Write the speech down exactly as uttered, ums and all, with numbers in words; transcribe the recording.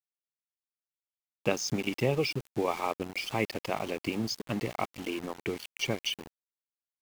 Das militärische Vorhaben scheiterte allerdings an der Ablehnung durch Churchill.